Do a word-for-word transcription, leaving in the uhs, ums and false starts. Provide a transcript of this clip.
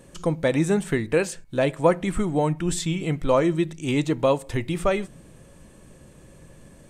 comparison filters, like what if you want to see employee with age above thirty-five,